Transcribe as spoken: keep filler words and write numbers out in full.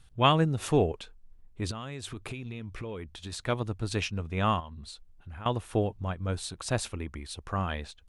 While in the fort, his eyes were keenly employed to discover the position of the arms and how the fort might most successfully be surprised.